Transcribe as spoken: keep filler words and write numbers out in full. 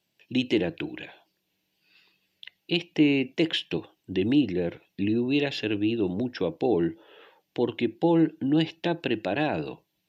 Literatura. Este texto de Miller le hubiera servido mucho a Paul, porque Paul no está preparado